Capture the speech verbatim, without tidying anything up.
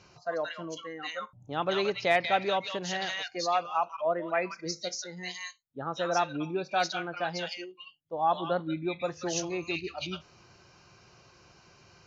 सारे ऑप्शन होते हैं यहाँ पर। यहाँ पर देखिए चैट का भी ऑप्शन है, उसके बाद आप और इनवाइट्स भेज सकते हैं। यहाँ से अगर आप वीडियो स्टार्ट करना चाहें तो आप उधर वीडियो पर शो होंगे, क्योंकि अभी